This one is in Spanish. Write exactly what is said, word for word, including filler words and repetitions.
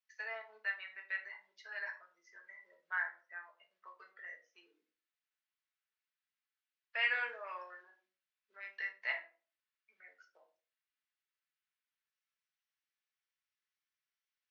Extremo y también dependes mucho de las condiciones del mar, o sea, es un poco impredecible. Pero lo, lo, lo intenté y me gustó.